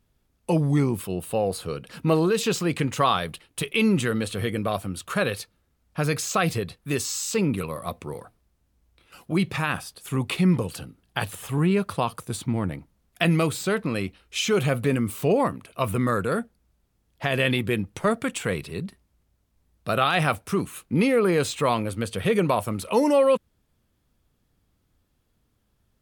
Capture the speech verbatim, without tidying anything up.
A willful falsehood, maliciously contrived to injure Mister Higginbotham's credit, has excited this singular uproar. We passed through Kimballton at three o'clock this morning, and most certainly should have been informed of the murder, had any been perpetrated. But I have proof nearly as strong as Mister Higginbotham's own oral